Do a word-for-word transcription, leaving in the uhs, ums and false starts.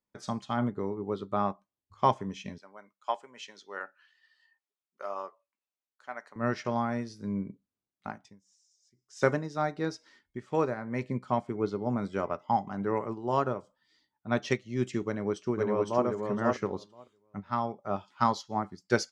some time ago, it was about coffee machines. And when coffee machines were uh, kind of commercialized in nineteen seventies, I guess, before that, making coffee was a woman's job at home. And there were a lot of, and I checked YouTube when it was true, there were a lot of commercials on how a housewife is desperate